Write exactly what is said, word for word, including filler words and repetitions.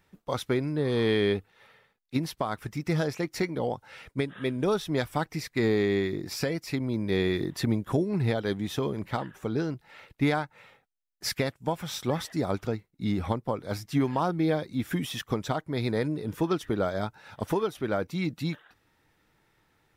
super spændende øh, indspark, fordi det havde jeg slet ikke tænkt over. Men, men noget, som jeg faktisk øh, sagde til min, øh, til min kone her, da vi så en kamp forleden, det er, skat, hvorfor slås de aldrig i håndbold? Altså, de er jo meget mere i fysisk kontakt med hinanden, end fodboldspillere er. Og fodboldspillere, de, de